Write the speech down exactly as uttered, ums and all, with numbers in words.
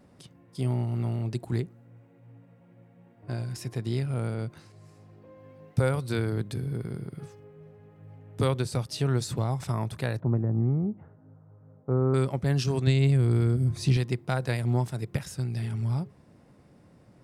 qui en ont découlé. Euh, c'est-à-dire euh, peur de, de, peur de sortir le soir, enfin en tout cas à la tombée de la nuit. Euh, en pleine journée, euh, si j'ai des pas derrière moi, enfin des personnes derrière moi.